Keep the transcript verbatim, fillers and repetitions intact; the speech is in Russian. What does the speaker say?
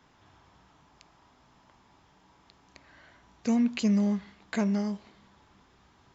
дом кино канал